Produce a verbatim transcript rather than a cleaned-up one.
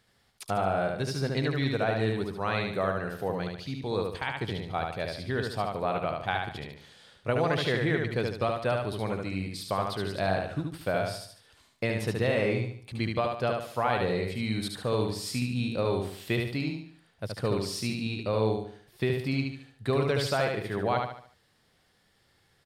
Uh, this is an interview that I did with Ryan Gardner for my People of Packaging podcast. You hear us talk a lot about packaging. But I want to share here because Bucked Up was one of the sponsors at Hoop Fest. And today can be Bucked Up Friday if you use code C E O fifty. That's code C E O fifty. Go to their site if you're watching.